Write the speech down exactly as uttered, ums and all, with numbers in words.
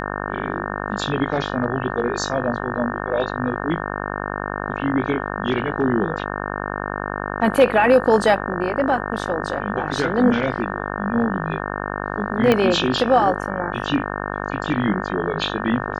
e, içine birkaç tane buldukları, sağdan soldan buldukları altınları koyup kutuyu götürüp yerine koyuyorlar. Yani tekrar yok olacak mı diye de bakmış olacaklar. Bakacaklar, merak ediyor ne oldu diye. Nereye gitti şey bu altınlar? Fikir, fikir yürütüyorlar işte, beyin